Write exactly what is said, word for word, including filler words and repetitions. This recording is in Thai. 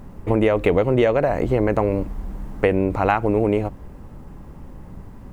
คนเดียวเก็บไว้คนเดียวก็ได้ที่ไม่ต้องเป็นภาระคนนู้นคนนี้ครับ